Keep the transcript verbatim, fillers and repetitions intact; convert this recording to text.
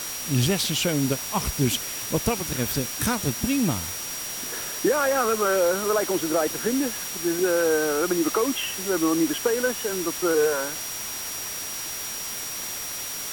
zesenzeventig acht dus. Wat dat betreft uh, gaat het prima. Ja, ja, we, hebben, we lijken onze draai te vinden. Dus, uh, we hebben een nieuwe coach, we hebben wat nieuwe spelers en dat... Uh,